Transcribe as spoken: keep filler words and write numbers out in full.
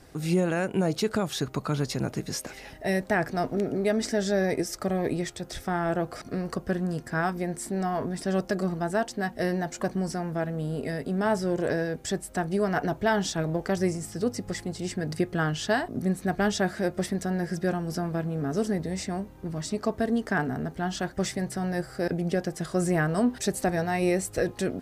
wiele najciekawszych pokażecie na tej wystawie. E, tak, no ja myślę, że skoro jeszcze trwa rok Kopernika, więc no myślę, że od tego chyba zacznę. E, na przykład Muzeum Warmii i Mazur e, przedstawiło na, na planszach, bo każdej z instytucji poświęciliśmy dwie plansze, więc na planszach poświęconych zbiorom Muzeum Warmii i Mazur znajduje się właśnie Kopernikana. Na planszach poświęconych Bibliotece Hozjanum przedstawiona jest, czy